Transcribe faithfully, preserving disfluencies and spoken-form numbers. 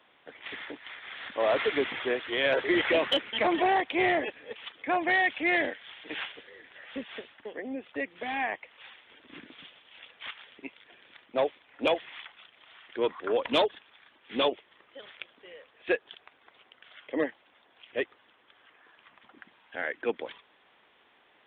Oh, that's a good stick. Yeah, here you go. Come back here. Come back here. Bring the stick back. Nope. Nope. Good boy. Nope. Nope. Sit. Come here. Hey. All right. Good boy.